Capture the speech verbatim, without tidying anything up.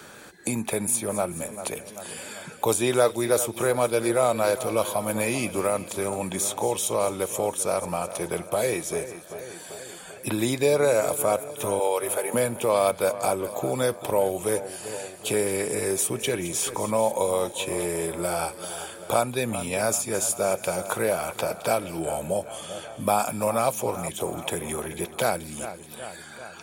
intenzionalmente. Così la guida suprema dell'Iran, Ayatollah Khamenei, durante un discorso alle forze armate del paese. Il leader ha fatto riferimento ad alcune prove che suggeriscono che la pandemia sia stata creata dall'uomo, ma non ha fornito ulteriori dettagli.